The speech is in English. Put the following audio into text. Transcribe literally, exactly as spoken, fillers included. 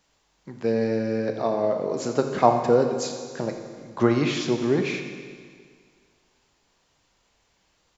There are what's the counter that's kind of like grayish, silverish.